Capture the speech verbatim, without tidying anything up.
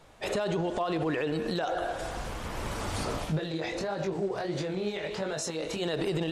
يحتاجه طالب العلم؟ لا، بل يحتاجه الجميع كما سيأتينا بإذن الله.